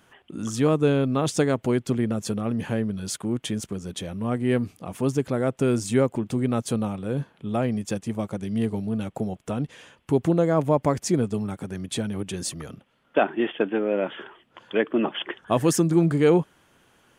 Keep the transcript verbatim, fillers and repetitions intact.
Ziua de naștere a poetului național Mihai Eminescu, cincisprezece ianuarie, a fost declarată Ziua Culturii Naționale la inițiativa Academiei Române acum opt ani. Propunerea vă aparține, domnule academician Eugen Simion. Da, este adevărat. Recunosc. A fost un drum greu?